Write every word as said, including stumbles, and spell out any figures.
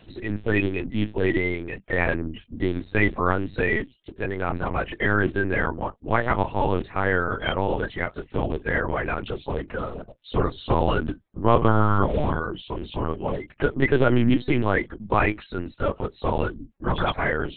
inflating and deflating and being safe or unsafe, depending on how much air is in there. Why have a hollow tire at all that you have to fill with air? Why not just like a sort of solid rubber or some sort of like, because I mean, you've seen like bikes and stuff with solid rubber tires